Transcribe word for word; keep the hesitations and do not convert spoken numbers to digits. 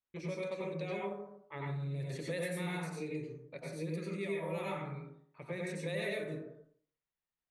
مشروع التخرج بتاعه عن تشباية اسمها اكسلريتور. الاكسلريتور دي عبارة عن حرفيا تشباية